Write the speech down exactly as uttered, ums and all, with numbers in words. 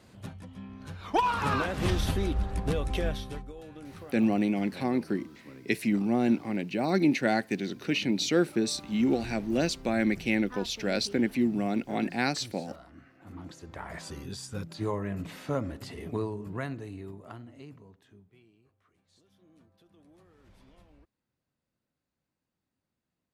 And at his feet, they'll cast their golden crown. Than running on concrete. If you run on a jogging track that is a cushioned surface, you will have less biomechanical stress than if you run on asphalt. Amongst the diocese that your infirmity will render you unable to be